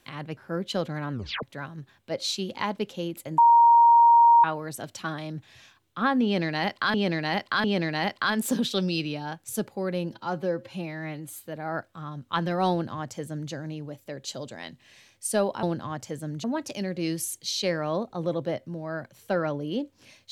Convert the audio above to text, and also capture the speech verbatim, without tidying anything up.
advocate her children on the spectrum, but she advocates and hours of time on the internet, on the internet, on the internet, on social media, supporting other parents that are um, on their own autism journey with their children. So, own autism. I want to introduce Cheryl a little bit more thoroughly.